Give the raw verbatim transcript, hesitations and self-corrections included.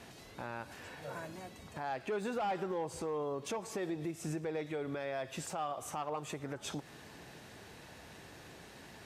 Ha. Ha, gözünüz aydın olsun. Çok sevindik sizi belə görməyə ki, sağ, sağlam şəkildə çıxmaq.